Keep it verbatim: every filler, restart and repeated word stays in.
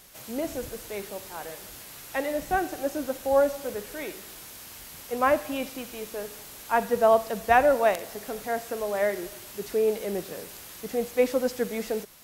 misses the spatial pattern. And in a sense, it misses the forest for the trees. In my PhD thesis, I've developed a better way to compare similarities between images, between spatial distributions